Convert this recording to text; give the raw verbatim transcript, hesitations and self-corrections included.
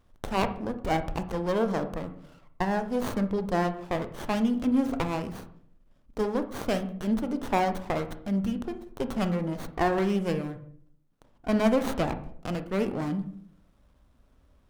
Pop looked up at the little helper, all his simple dog heart shining in his eyes. The look sank into the child's heart and deepened the tenderness already there. Another step, and a great one.